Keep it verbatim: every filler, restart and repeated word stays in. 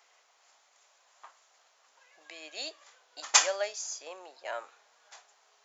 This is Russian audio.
бери и делай семья